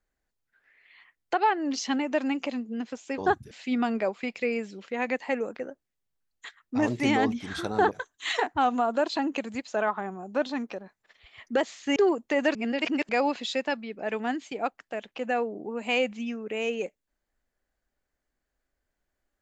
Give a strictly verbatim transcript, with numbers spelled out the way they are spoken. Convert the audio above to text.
طبعا مش هنقدر ننكر ان في الصيف قلت في مانجا وفي كريز وفي حاجات حلوة كده. اهو بس انت اللي يعني قلتي مش انا اللي آه، ما اقدرش انكر دي بصراحة، يعني ما اقدرش انكرها. بس تو تقدر جنريت الجو في الشتاء بيبقى رومانسي اكتر كده وهادي ورايق.